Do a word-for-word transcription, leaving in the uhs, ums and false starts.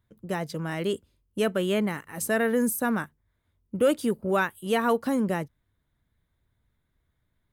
gajimare ya bayyana a sararin sama, doki kuwa ya hau kan gajimare.